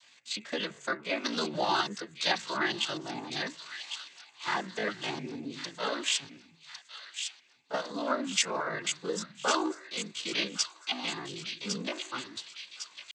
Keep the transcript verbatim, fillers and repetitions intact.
She could have forgiven the want of deferential manner, had there been any devotion. But Lord George was both impudent and indifferent.